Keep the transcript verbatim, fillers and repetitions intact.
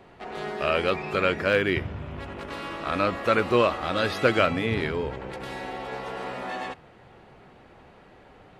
上がったら帰り。あなたれとは話したかねえよ。